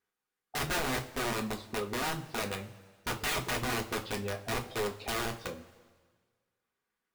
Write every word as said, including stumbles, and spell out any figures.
Other referendums were Ron Fleming, the Bay Governor of Virginia, and Paul Carrollton.